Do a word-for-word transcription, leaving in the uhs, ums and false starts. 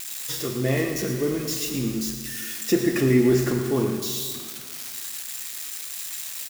of men's and women's teams, typically with components.